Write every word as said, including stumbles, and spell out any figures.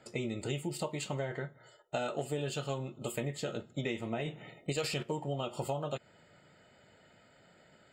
één en drie voetstapjes gaan werken. Uh, of willen ze gewoon, dat vind ik zo, het idee van mij, is als je een Pokémon hebt gevangen, dat